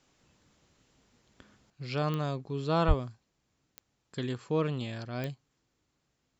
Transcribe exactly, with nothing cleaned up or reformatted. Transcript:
жанна агузарова калифорния рай